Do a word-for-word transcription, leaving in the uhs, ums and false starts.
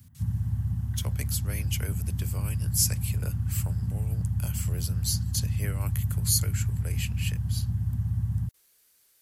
Topics range over the divine and secular, from moral aphorisms to hierarchical social relationships.